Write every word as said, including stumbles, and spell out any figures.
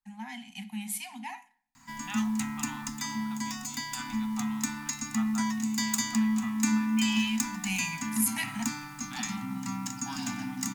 Lá, ele, ele conhecia o lugar? Não, ele falou, eu nunca vi, minha amiga falou, pra te matar aqui, eu falei, não, não. Meu Deus.